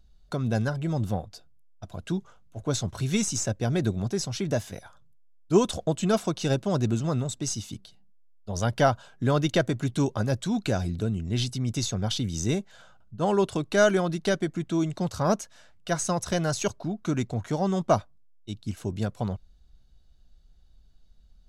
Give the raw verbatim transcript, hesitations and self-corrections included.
comme d'un argument de vente. Après tout, pourquoi s'en priver si ça permet d'augmenter son chiffre d'affaires? D'autres ont une offre qui répond à des besoins non spécifiques. Dans un cas, le handicap est plutôt un atout car il donne une légitimité sur le marché visé. Dans l'autre cas, le handicap est plutôt une contrainte car ça entraîne un surcoût que les concurrents n'ont pas et qu'il faut bien prendre en compte.